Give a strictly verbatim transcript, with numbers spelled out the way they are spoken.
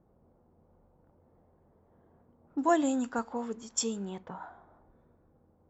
более никакого детей нету